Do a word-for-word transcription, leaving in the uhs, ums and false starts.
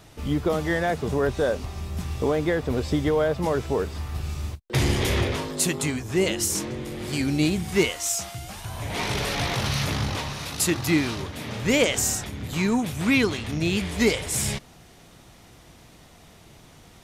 Yukon Gear and Axles, where it's at. Wayne Garrison with C J Y S Motorsports. To do this, you need this. To do this, you really need this.